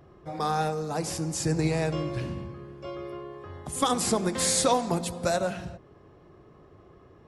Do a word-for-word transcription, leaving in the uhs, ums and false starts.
My license in the end. I found something so much better.